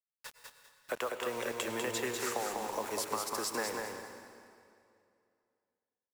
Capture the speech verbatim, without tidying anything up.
adopting a diminutive form of his master's name.